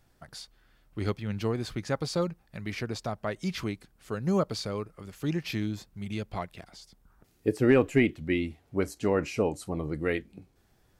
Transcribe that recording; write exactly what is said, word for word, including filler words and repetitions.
We hope you enjoy this week's episode, and be sure to stop by each week for a new episode of the Free to Choose Media Podcast. It's a real treat to be with George Shultz, one of the great